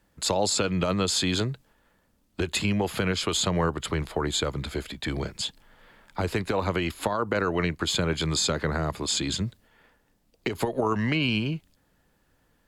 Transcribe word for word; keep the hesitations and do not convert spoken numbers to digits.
it's all said and done this season, the team will finish with somewhere between forty-seven to fifty-two wins. I think they'll have a far better winning percentage in the second half of the season. If it were me,